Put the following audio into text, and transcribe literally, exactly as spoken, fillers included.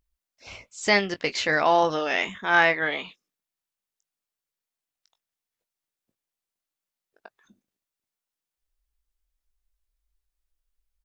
Send a picture all the way. I agree.